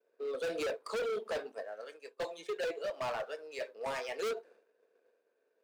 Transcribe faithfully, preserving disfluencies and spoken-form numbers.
doanh nghiệp không cần phải là doanh nghiệp công như trước đây nữa, mà là doanh nghiệp ngoài nhà nước.